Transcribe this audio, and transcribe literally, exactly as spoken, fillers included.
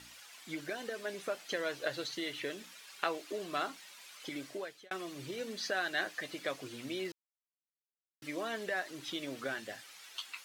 Uganda Manufacturers Association au umma kilikuwa chama muhimu sana katika kuhimiza viwanda nchini Uganda.